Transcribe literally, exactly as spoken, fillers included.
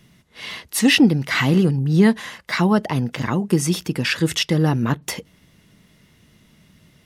Zwischen dem Kylie und mir kauert ein graugesichtiger Schriftsteller matt